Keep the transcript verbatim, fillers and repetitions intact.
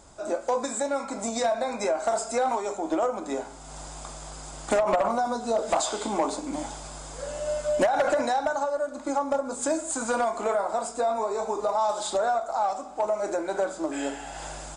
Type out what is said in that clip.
وبالذنب كديان نقديها خرستيان ويقود الأرمدية بيغمبرنا مدية باشكا كم مولسنية نعم كان نعم هذا رد بيغمبر مسيد سزنان كلنا خرستيان ويقود لهذا الشريعة عاطب ولا مدن ندرس مدية